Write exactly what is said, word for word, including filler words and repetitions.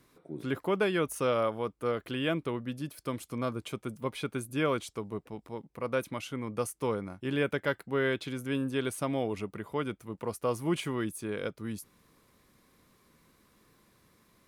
Кузов. Легко дается вот клиента убедить в том, что надо что-то вообще-то сделать, чтобы продать машину достойно? Или это как бы через две недели само уже приходит, вы просто озвучиваете эту истину?